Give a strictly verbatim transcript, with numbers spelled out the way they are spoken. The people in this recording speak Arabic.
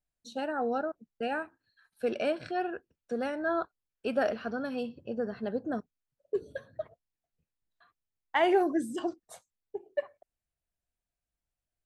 شارع ورا بتاع. في الاخر طلعنا، ايه ده الحضانه اهي، ايه ده ده احنا بيتنا أهو. ايوه بالظبط.